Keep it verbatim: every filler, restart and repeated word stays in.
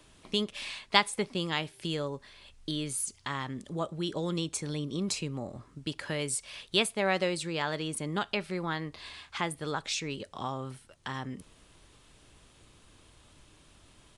I think that's the thing I feel is um, what we all need to lean into more, because yes, there are those realities and not everyone has the luxury of um,